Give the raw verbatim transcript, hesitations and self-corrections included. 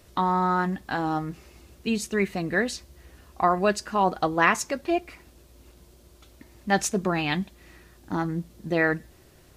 on um, these three fingers are what's called Alaska Pick. That's the brand. Um, they're